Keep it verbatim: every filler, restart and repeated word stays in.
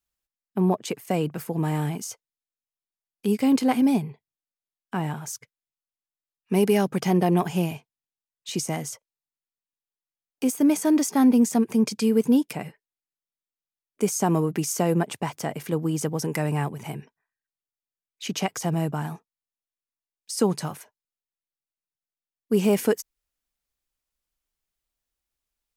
and watch it fade before my eyes. Are you going to let him in? I ask. Maybe I'll pretend I'm not here, she says. Is the misunderstanding something to do with Nico? This summer would be so much better if Louisa wasn't going out with him. She checks her mobile. Sort of. We hear footsteps.